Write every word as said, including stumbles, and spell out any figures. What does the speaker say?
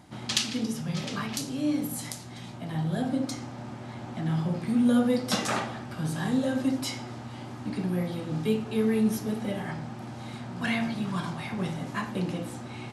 You can just wear it like it is. And I love it. And I hope you love it, because I love it. You can wear your big earrings with it or whatever you want to wear with it. I think it's